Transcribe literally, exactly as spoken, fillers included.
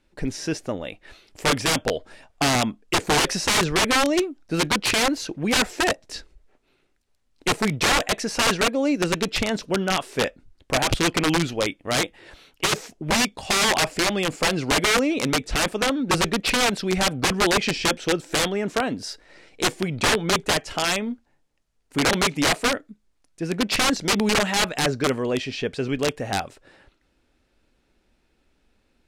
consistently. For example, um, if we exercise regularly, there's a good chance we are fit. If we don't exercise regularly, there's a good chance we're not fit. Perhaps we're looking to lose weight, right? If we call our family and friends regularly and make time for them, there's a good chance we have good relationships with family and friends. If we don't make that time, if we don't make the effort, there's a good chance maybe we don't have as good of relationships as we'd like to have.